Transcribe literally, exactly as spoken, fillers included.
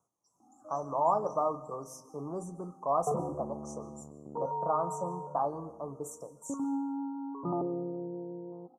I'm all about those invisible cosmic connections that transcend time and distance.